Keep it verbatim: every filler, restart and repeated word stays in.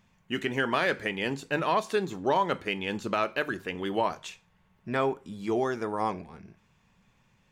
You can hear my opinions and Austin's wrong opinions about everything we watch. No, you're the wrong one.